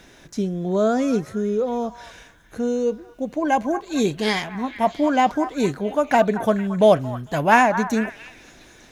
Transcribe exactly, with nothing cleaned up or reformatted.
จริงเว้ยคือโอ้คือกูพูดแล้วพูดอีกไงพอพูดแล้วพูดอีกกูก็กลายเป็นคนบ่นแต่ว่าจริงๆ